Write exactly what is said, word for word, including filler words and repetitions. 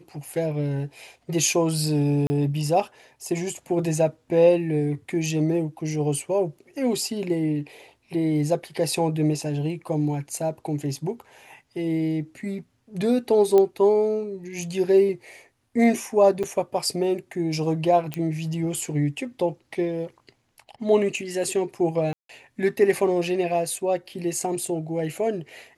pour faire euh, des choses euh, bizarres. C'est juste pour des appels euh, que j'aimais ou que je reçois. Et aussi les, les applications de messagerie comme WhatsApp, comme Facebook. Et puis, de temps en temps, je dirais une fois, deux fois par semaine que je regarde une vidéo sur YouTube. Donc, euh, mon utilisation pour euh, le téléphone en général, soit qu'il est Samsung ou iPhone,